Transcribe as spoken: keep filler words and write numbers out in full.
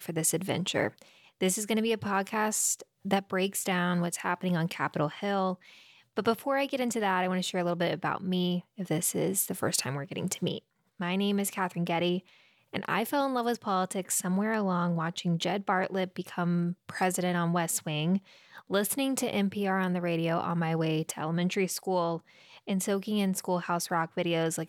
for this adventure. This is going to be a podcast that breaks down what's happening on Capitol Hill. But before I get into that, I want to share a little bit about me, if this is the first time we're getting to meet. My name is Katherine Getty, and I fell in love with politics somewhere along watching Jed Bartlet become president on West Wing, listening to N P R on the radio on my way to elementary school, and soaking in Schoolhouse Rock videos like